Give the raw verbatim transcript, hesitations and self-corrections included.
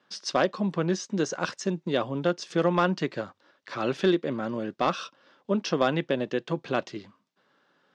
Zwei Komponisten des achtzehnten Jahrhunderts für Romantiker, Carl Philipp Emanuel Bach und Giovanni Benedetto Platti.